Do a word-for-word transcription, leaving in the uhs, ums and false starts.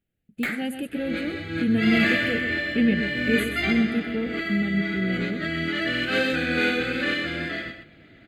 Sí, ¿sabes qué creo yo? Finalmente que, primero, es un tipo manipulador.